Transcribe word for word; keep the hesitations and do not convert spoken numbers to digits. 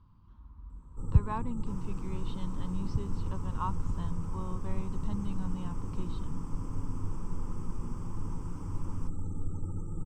The routing configuration and usage of an aux send will vary depending on the application.